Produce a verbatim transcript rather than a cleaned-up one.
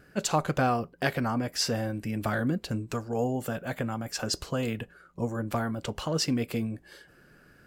talk about economics and the environment and the role that economics has played over environmental policymaking.